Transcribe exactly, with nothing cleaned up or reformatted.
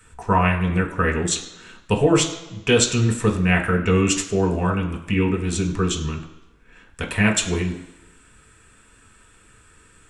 crying in their cradles. The horse destined for the knacker dozed forlorn in the field of his imprisonment. The cats waited